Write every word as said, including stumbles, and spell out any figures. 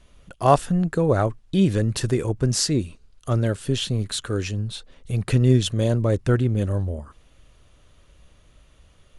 often go out even to the open sea on their fishing excursions in canoes manned by thirty men or more.